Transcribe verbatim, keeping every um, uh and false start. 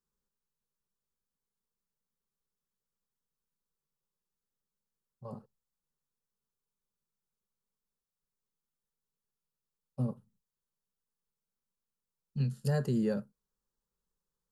Ờ, ờ. Ừ, ra thì ờ,